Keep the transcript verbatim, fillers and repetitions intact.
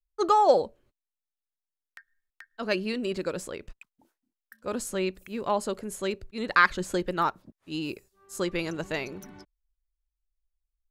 The goal. Okay, you need to go to sleep. Go to sleep. You also can sleep. You need to actually sleep and not be sleeping in the thing.